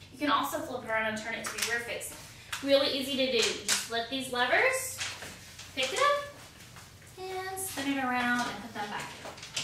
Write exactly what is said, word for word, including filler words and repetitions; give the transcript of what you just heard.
You can also flip it around and turn it to be rear facing. Really easy to do. Just flip these levers, pick it up, and spin it around and put them back in.